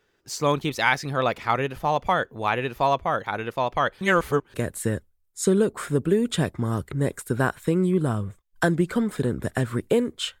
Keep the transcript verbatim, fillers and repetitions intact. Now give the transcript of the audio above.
Sloane keeps asking her, like, how did it fall apart? Why did it fall apart? How did it fall apart? Yennefer gets it. So look for the blue check mark next to that thing you love and be confident that every inch